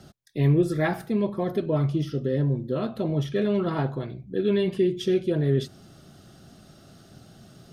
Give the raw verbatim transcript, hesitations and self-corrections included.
امروز رفتیم و کارت بانکیش رو بهمون داد تا مشکلمون رو حل کنیم بدون اینکه چک یا نوشته